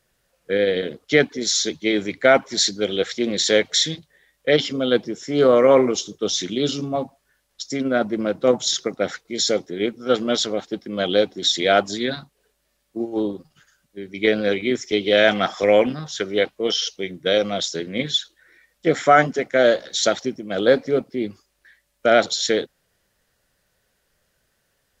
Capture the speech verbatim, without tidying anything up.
ε, και, της, και ειδικά της Ιντερλευκίνης έξι, έχει μελετηθεί ο ρόλος του τοσιλίζουμab στην αντιμετώπιση της κροταφικής αρτηρίτιδας μέσα από αυτή τη μελέτη Σιάτζια, που διενεργήθηκε για ένα χρόνο σε διακόσιους πενήντα ένα ασθενείς και φάνηκε σε αυτή τη μελέτη ότι τα, σε,